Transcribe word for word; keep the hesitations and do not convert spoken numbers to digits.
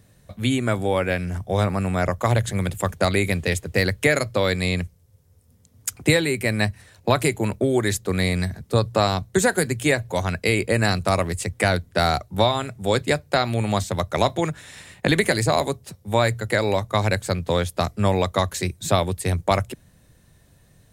viime vuoden ohjelmanumero kahdeksankymmentä faktaa liikenteestä teille kertoi, niin tieliikennelaki kun uudistui, niin tota, pysäköintikiekkoahan ei enää tarvitse käyttää, vaan voit jättää muun muassa vaikka lapun. Eli mikäli saavut vaikka kello kahdeksantoista nolla kaksi, saavut siihen parkki